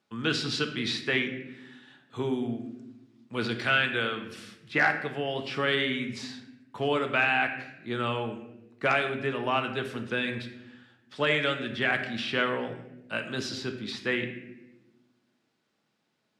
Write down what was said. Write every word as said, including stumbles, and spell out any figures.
Mississippi State, who was a kind of jack of all trades, quarterback, you know, guy who did a lot of different things, played under Jackie Sherrill at Mississippi State.